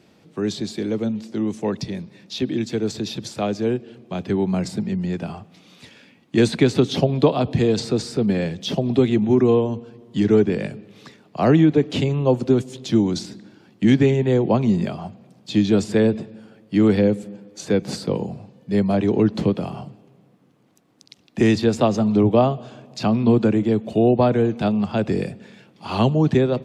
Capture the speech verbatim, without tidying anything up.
verses eleven through fourteen, 십일 절에서 십사 절 마태복음 말씀입니다. 예수께서 총독 앞에 섰음에 총독이 물어 이르되 Are you the king of the Jews? 유대인의 왕이냐? Jesus said, You have said so. 내 말이 옳도다. 대제사장들과 장로들에게 고발을 당하되 아무 대답